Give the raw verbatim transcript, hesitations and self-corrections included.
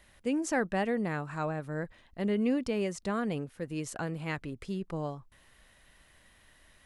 Things are better now, however, and a new day is dawning for these unhappy people.